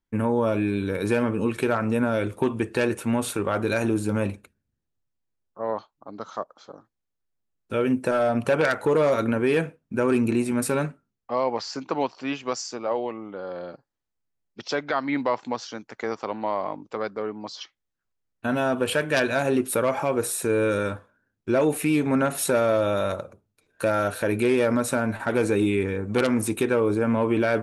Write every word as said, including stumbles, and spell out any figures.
ان هو ال- زي ما بنقول كده عندنا القطب الثالث في مصر بعد الاهلي والزمالك. اه عندك حق فعلا. طب انت متابع كرة اجنبية، دوري انجليزي مثلا؟ اه بس انت ما قلتليش بس الاول، آه، بتشجع مين بقى في مصر انت كده طالما متابع الدوري المصري؟ انا بشجع الاهلي بصراحة، بس آه، لو في منافسة كخارجية مثلا حاجة زي بيراميدز كده، وزي ما هو بيلعب